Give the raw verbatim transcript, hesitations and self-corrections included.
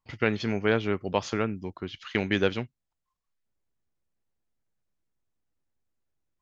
pu planifier mon voyage pour Barcelone, donc euh, j'ai pris mon billet d'avion.